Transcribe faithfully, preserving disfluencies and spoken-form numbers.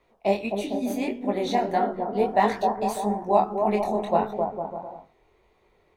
est utilisé pour les jardins, les parcs et son bois pour les trottoirs.